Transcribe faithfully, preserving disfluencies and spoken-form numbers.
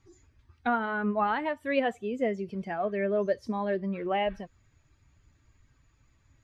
Um, well, I have three Huskies, as you can tell. They're a little bit smaller than your Labs.